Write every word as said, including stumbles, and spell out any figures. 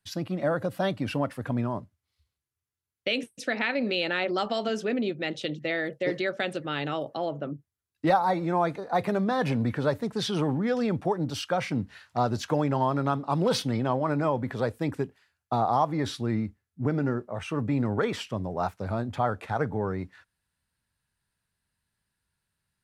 was thinking, Erica, thank you so much for coming on. Thanks for having me. And I love all those women you've mentioned. They're they're dear friends of mine, all, all of them. Yeah, I, you know, I, I can imagine, because I think this is a really important discussion uh, that's going on, and I'm, I'm listening. I want to know, because I think that uh, obviously women are, are sort of being erased on the left, the entire category